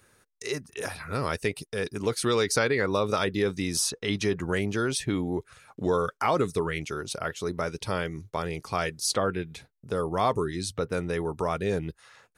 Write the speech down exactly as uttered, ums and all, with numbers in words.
it, I don't know. I think it, it looks really exciting. I love the idea of these aged Rangers who were out of the Rangers, actually, by the time Bonnie and Clyde started their robberies, but then they were brought in